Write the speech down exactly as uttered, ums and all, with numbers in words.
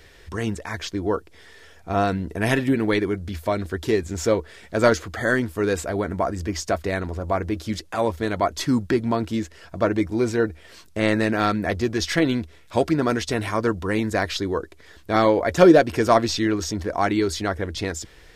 brains actually work. Um, and I had to do it in a way that would be fun for kids. And so as I was preparing for this, I went and bought these big stuffed animals. I bought a big, huge elephant. I bought two big monkeys. I bought a big lizard. And then um, I did this training helping them understand how their brains actually work. Now, I tell you that because obviously you're listening to the audio, so you're not going to have a chance to